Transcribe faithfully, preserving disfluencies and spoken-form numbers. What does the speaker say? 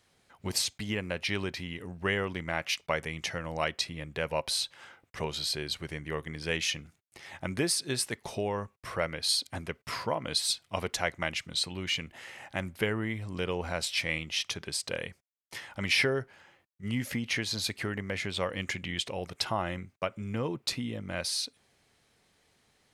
with speed and agility rarely matched by the internal I T and DevOps processes within the organization. And this is the core premise and the promise of a tag management solution, and very little has changed to this day. I mean, sure, new features and security measures are introduced all the time, but no T M S